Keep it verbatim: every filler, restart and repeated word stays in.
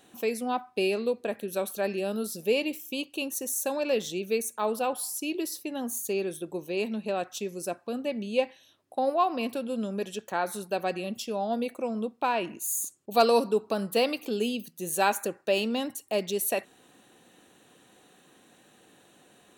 fez um apelo para que os australianos verifiquem se são elegíveis aos auxílios financeiros do governo relativos à pandemia, com o aumento do número de casos da variante Omicron no país. O valor do Pandemic Leave Disaster Payment é de